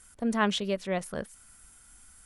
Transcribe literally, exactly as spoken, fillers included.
Sometimes she gets restless.